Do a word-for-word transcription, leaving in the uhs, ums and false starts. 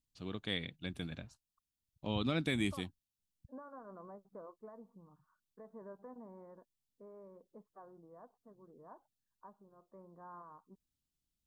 Seguro que la entenderás. ¿O no la entendiste? No, no, no, no, me quedó clarísimo. Prefiero tener eh, estabilidad, seguridad, así no tenga